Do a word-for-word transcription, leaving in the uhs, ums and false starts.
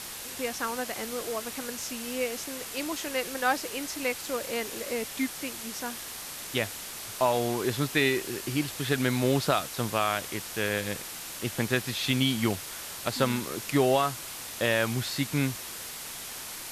Det, jeg savner det andet ord, hvad kan man sige, sådan emotionel, men også intellektuel øh, dybde i sig. Ja, og jeg synes, det er helt specielt med Mozart, som var et, øh, et fantastisk geni jo, og som mm. gjorde øh, musikken